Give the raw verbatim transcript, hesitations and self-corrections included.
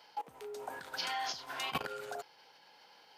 Just breathe.